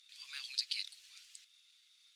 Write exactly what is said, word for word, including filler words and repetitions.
พ่อแม่คงจะเกลียดกูอะ